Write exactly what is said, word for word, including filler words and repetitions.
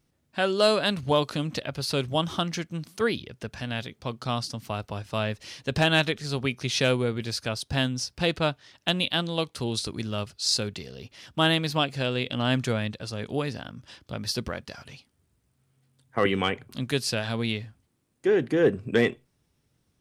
Hello and welcome to episode one hundred three of the Pen Addict podcast on five by five. The Pen Addict is a weekly show where we discuss pens, paper, and the analog tools that we love so dearly. My name is Mike Hurley, and I am joined, as I always am, by Mister Brad Dowdy. How are you, Mike? I'm good, sir. How are you? Good, good. Man,